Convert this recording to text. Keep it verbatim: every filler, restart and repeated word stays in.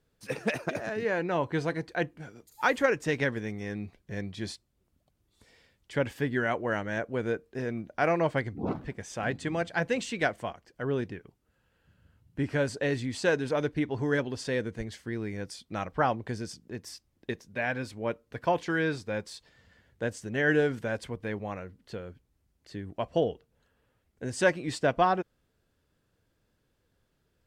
yeah, yeah, no, because like I, I, I try to take everything in and just try to figure out where I'm at with it. And I don't know if I can pick a side too much. I think she got fucked. I really do. Because as you said, there's other people who are able to say other things freely, and it's not a problem because it's it's it's that is what the culture is. That's that's the narrative. That's what they want to to, to uphold. And the second you step out of